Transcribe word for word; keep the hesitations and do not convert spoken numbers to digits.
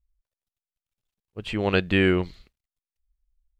what you want to do